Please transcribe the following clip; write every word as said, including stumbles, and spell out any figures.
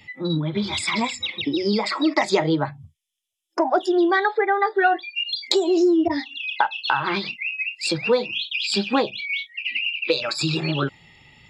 Mueve las alas y las junta hacia arriba. Como si mi mano fuera una flor. ¡Qué linda! Ah, ¡Ay! Se fue, se fue. Pero sigue revolviendo.